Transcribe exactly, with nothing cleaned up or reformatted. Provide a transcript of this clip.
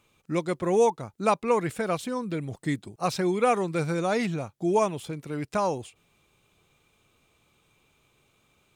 lo que provoca la proliferación del mosquito, aseguraron desde la isla cubanos entrevistados.